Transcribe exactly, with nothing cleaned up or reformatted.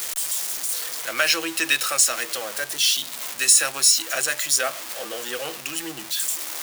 La majorité des trains s'arrêtant à Tateishi desservent aussi Asakusa en environ douze minutes.